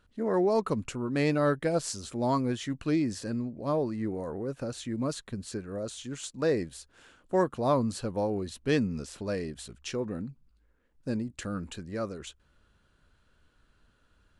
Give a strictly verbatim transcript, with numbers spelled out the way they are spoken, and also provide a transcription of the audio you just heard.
You are welcome to remain our guests as long as you please, and while you are with us, you must consider us your slaves, for clowns have always been the slaves of children." Then he turned to the others.